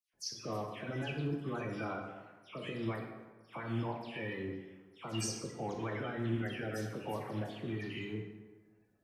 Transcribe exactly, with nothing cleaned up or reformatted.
So whenever you play that, something like I'm not a fan of support, whether I need regular support from that community,